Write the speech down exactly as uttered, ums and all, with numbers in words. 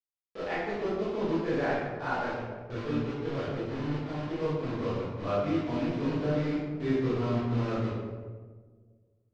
তো একটা প্রত্যক্ষ হতে যায় ada betul দেখতে পাচ্ছি তুমি শান্তি কল্পনা করো বাকি অনেক অনুসারী এই প্রধান মনোযোগ